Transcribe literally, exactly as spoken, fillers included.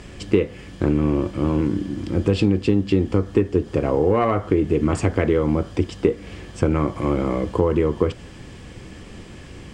来てあの、うん、私のチンチン取ってと言ったら大泡食いでマサカリを持ってきてその氷を起こして。